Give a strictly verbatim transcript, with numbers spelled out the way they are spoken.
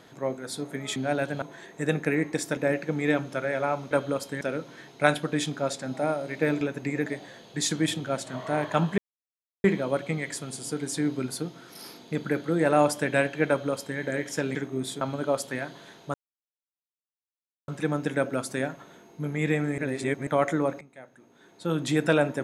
progress ఫినిషింగా లేదా ఏదైనా credit ఇస్తారు డైరెక్ట్గా మీరే అమ్ముతారా, ఎలా డబ్బులు వస్తాయి, ట్రాన్స్పోర్టేషన్ కాస్ట్ ఎంత, రిటైల్ లేదా డీలర్ డిస్ట్రిబ్యూషన్ కాస్ట్ ఎంత, కంప్లీట్గా వర్కింగ్ ఎక్స్పెన్సెస్, రిసీవబుల్స్ ఇప్పుడెప్పుడు ఎలా వస్తాయి, డైరెక్ట్గా డబ్బులు వస్తాయా, డైరెక్ట్ సెల్లింగ్ గూడ్స్ నెమ్మదిగా వస్తాయా, మంత్లీ మంత్లీ డబ్బులు వస్తాయా, మీరేమి టోటల్ వర్కింగ్ క్యాపిటల్, సో జీతాలు ఎంత